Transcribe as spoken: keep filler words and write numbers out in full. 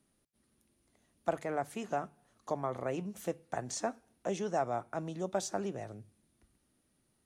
Perquè la figa, com el raïm fet pansa, ajudava a millor passar l'hivern.